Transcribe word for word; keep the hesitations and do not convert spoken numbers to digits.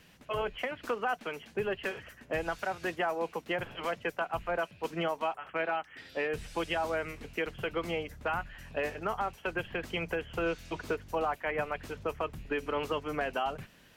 To ciężko zacząć. Tyle się e, naprawdę działo. Po pierwsze właśnie ta afera spodniowa, afera e, z podziałem pierwszego miejsca, e, no a przede wszystkim też e, sukces Polaka Jana Krzysztofa Dudy, brązowy medal.